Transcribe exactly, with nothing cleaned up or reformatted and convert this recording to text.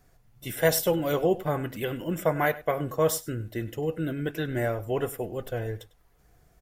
Die Festung Europa mit ihren unvermeidbaren Kosten, den Toten im Mittelmeer, wurde verurteilt.